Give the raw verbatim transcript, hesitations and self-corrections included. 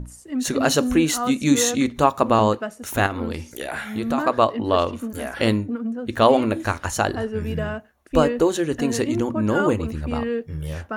So as a priest, you, you you talk about family. Yeah. You talk about love. Yeah. And ikaw ang nagkakasal. But those are the things that you don't know anything about. Yeah.